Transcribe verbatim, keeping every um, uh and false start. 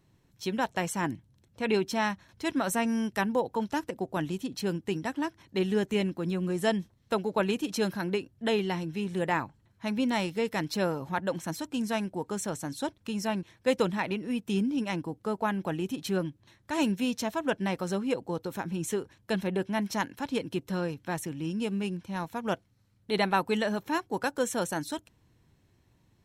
chiếm đoạt tài sản. Theo điều tra, Thuyết mạo danh cán bộ công tác tại Cục Quản lý Thị trường tỉnh Đắk Lắk để lừa tiền của nhiều người dân. Tổng cục Quản lý Thị trường khẳng định đây là hành vi lừa đảo. Hành vi này gây cản trở hoạt động sản xuất kinh doanh của cơ sở sản xuất, kinh doanh, gây tổn hại đến uy tín, hình ảnh của cơ quan quản lý thị trường. Các hành vi trái pháp luật này có dấu hiệu của tội phạm hình sự, cần phải được ngăn chặn, phát hiện kịp thời và xử lý nghiêm minh theo pháp luật. Để đảm bảo quyền lợi hợp pháp của các cơ sở sản xuất,